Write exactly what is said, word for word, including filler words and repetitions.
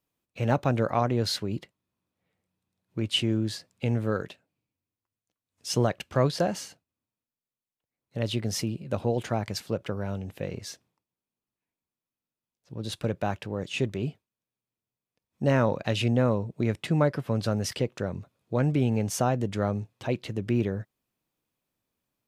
And up under Audio Suite, we choose Invert. Select Process, and as you can see, the whole track is flipped around in phase. So we'll just put it back to where it should be. Now, as you know, we have two microphones on this kick drum, one being inside the drum, tight to the beater,